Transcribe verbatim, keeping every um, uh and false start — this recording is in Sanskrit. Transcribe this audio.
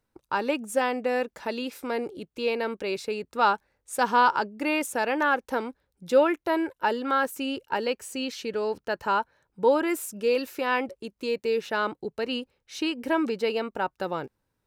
अलेक्ज़ाण्डर् खलिफ्मन् इत्येनं प्रेषयित्वा, सः अग्रे सरणार्थं जोल्टन् अल्मासी, अलेक्सी शिरोव् तथा बोरिस् गेल्फ्याण्ड् इत्येतेषाम् उपरि शीघ्रं विजयं प्राप्तवान्।